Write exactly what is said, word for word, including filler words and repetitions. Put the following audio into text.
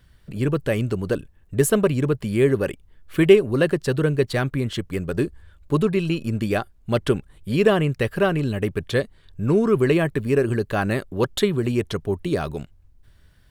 இருபத்து ஐந்து முதல் டிசம்பர் இருபத்து ஏழு வரை ஃபிடே உலக சதுரங்க சாம்பியன்ஷிப் என்பது புதுடில்லி, இந்தியா மற்றும் ஈரானின் தெஹ்ரானில் நடைபெற்ற நூறு விளையாட்டு வீரர்களுக்கான ஒற்றை வெளியேற்ற போட்டி ஆகும்.